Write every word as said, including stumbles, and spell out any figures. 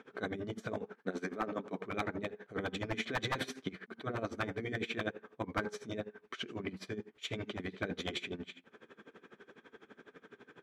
kamienicą nazywaną popularnie Rodziny Śledziewskich, która znajduje się obecnie przy ulicy Sienkiewicza dziesięć.